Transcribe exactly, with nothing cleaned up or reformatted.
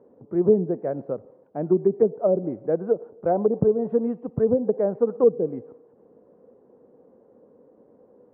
prevent the cancer and to detect early. That is, a primary prevention is to prevent the cancer totally.